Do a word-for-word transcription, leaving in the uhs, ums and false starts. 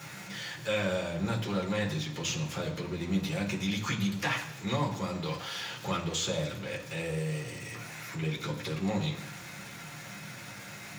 Eh, naturalmente si possono fare provvedimenti anche di liquidità, no? quando, quando serve. Eh, l'helicopter money